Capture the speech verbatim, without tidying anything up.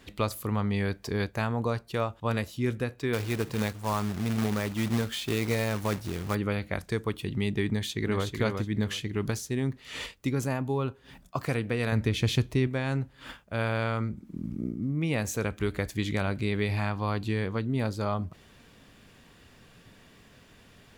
egy platform, ami őt, őt támogatja, van egy hirdető, a hirdetőnek van minimum egy ügynöksége, vagy, vagy, vagy akár több, hogyha egy média ügynökségről, vagy kreatív vagy ügynökségről beszélünk. Itt igazából akár egy bejelentés esetében uh, milyen szereplőket vizsgál a gé vé há, vagy, vagy mi az a